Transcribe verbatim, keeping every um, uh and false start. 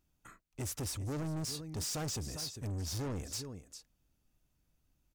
It's this willingness, decisiveness, and resilience